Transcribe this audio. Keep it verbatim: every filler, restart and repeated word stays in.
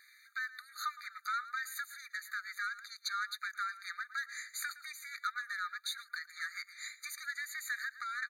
बंदूकों के मुकाम पर सफरी दस्तावेजात की जांच पड़ताल के अमल पर सख्ती से अमल दरामद शुरू कर दिया है, जिसकी वजह से सरहद पार